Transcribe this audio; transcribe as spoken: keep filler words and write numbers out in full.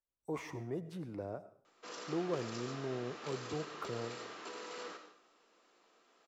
oṣù méjìlá ló wà nínú ọdún kan